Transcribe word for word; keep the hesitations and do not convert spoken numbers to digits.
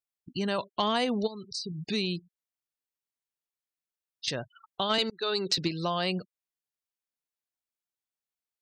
You know, I want to be, I'm going to be lying